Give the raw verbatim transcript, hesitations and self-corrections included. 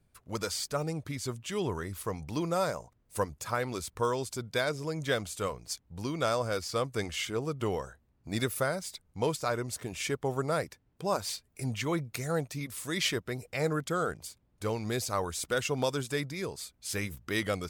with a stunning piece of jewelry from Blue Nile. From timeless pearls to dazzling gemstones, Blue Nile has something she'll adore. Need it fast? Most items can ship overnight. Plus, enjoy guaranteed free shipping and returns. Don't miss our special Mother's Day deals. Save big on the